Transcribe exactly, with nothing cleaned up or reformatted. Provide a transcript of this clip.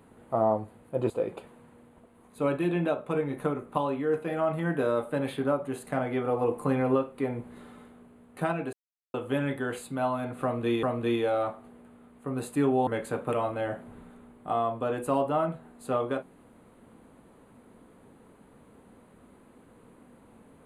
um, and just ache. So I did end up putting a coat of polyurethane on here to finish it up, just kind of give it a little cleaner look and kind of just the vinegar smelling from the from the uh, from the steel wool mix I put on there. Um, but it's all done. So I've got